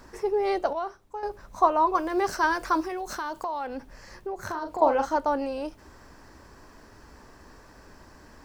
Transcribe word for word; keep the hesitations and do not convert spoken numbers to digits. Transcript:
พี่เมย์แต่ว่าก็ขอร้องก่อนได้ไหมคะทำให้ลูกค้าก่อนลูกค้าโกรธแล้วค่ะตอนนี้